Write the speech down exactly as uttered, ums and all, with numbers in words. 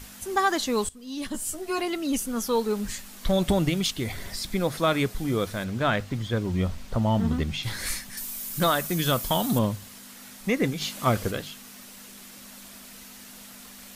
Daha da şey olsun, iyi yazsın, görelim iyisi nasıl oluyormuş. Tonton demiş ki spin-off'lar yapılıyor efendim, gayet de güzel oluyor. Tamam mı Hı-hı. demiş. Gayet de güzel, tamam mı? Ne demiş arkadaş?